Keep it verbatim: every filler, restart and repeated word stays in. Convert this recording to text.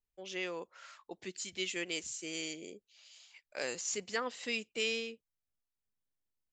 manger au, au petit déjeuner. C'est euh, c'est bien feuilleté,